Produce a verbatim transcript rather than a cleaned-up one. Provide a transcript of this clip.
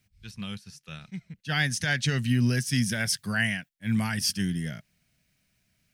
Just noticed that. Giant statue of Ulysses S. Grant in my studio.